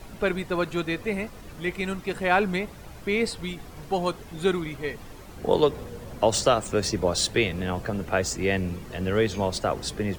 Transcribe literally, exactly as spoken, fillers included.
पर भी तवज्जो देते हैं, लेकिन उनके ख्याल में पेस भी बहुत ज़रूरी है। Well, look, I'll start firstly by spin and I'll come to pace at the end, and the reason why I'll start with spin is